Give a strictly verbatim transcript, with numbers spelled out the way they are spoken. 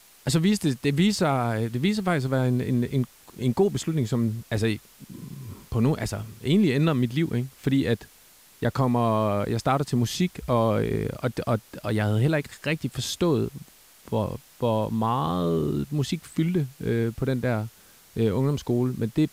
Altså viste det, det, viser, det viser faktisk at være en, en, en, en god beslutning, som altså, på nu, altså, egentlig ændrer mit liv, ikke? Fordi at jeg kommer, jeg starter til musik, og, og, og, og jeg havde heller ikke rigtig forstået, hvor, hvor meget musik fyldte øh, på den der øh, ungdomsskole. Men det